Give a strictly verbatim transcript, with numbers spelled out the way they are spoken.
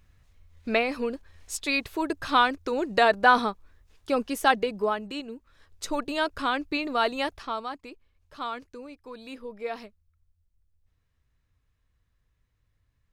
ਮੈਂ ਹੁਣ street food ਖਾਣ ਤੋਂ ਡਰਦਾ ਹਾਂ ਕਿਉਂਕਿ ਸਾਡੇ ਗੁਆਂਢੀ ਨੂੰ ਛੋਟੀਆਂ ਖਾਣ ਪੀਣ ਵਾਲੀਆਂ ਥਾਵਾਂ 'ਤੇ ਖਾਣ ਤੋਂ ਇਕੋਲੀ ਹੋ ਗਿਆ ਹੈ।